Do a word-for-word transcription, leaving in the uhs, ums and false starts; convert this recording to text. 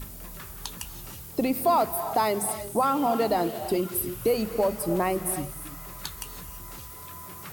three-fourths times one hundred twenty dey equal to ninety.